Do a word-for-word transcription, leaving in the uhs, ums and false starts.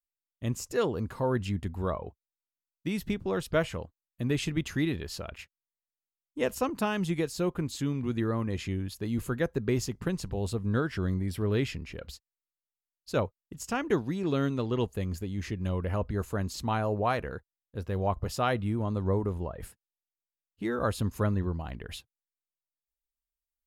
and still encourage you to grow. These people are special, and they should be treated as such. Yet sometimes you get so consumed with your own issues that you forget the basic principles of nurturing these relationships. So, it's time to relearn the little things that you should know to help your friends smile wider as they walk beside you on the road of life. Here are some friendly reminders.